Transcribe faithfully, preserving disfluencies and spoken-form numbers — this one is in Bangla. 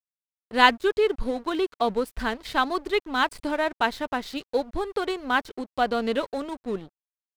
রাজ্যটির ভৌগোলিক অবস্থান সামুদ্রিক মাছ ধরার পাশাপাশি অভ্যন্তরীণ মাছ উৎপাদনেরও অনুকূল।